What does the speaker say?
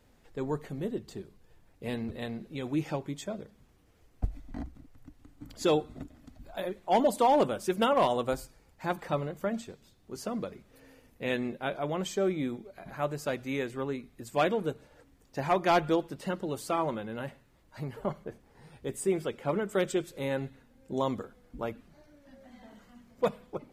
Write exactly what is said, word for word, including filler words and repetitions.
that we're committed to. And, and you know, we help each other. So I, almost all of us, if not all of us, have covenant friendships with somebody. And I, I want to show you how this idea is really is vital to, to how God built the Temple of Solomon. And I, I know that it seems like covenant friendships and lumber. Like, what, what,